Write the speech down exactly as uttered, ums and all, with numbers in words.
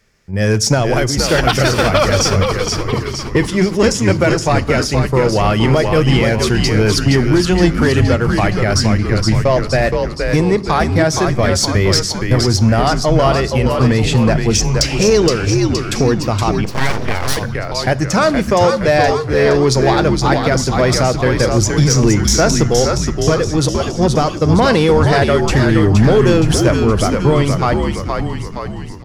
No, that's not yeah, why we started Better Podcasting. If you've listened to Better Podcasting for a while, you might know the answer to this. We originally created Better Podcasting because we felt that in the podcast advice space, there was not a lot of information that was tailored towards the hobby podcast. At the time, we felt that there was a lot of podcast advice out there that was easily accessible, but it was all about the money or had ulterior motives that were about growing podcasts.